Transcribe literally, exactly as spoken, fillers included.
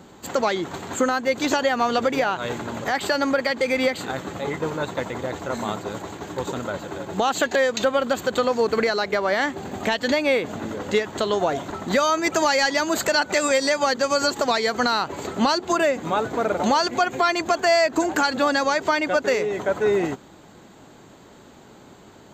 तो भाई सुना दे कि सारे मामला बढ़िया। Extra number category category extra पाँच है बासठ जबरदस्त। चलो बहुत बढ़िया लग गया भाई हैं खींच देंगे। चलो भाई यो अमित भाई आ जा मुस्कुराते हुए ले भाई जबरदस्त भाई अपना मालपुर मालपुर मालपुर पानीपत खूंखार जोन है भाई पानीपत।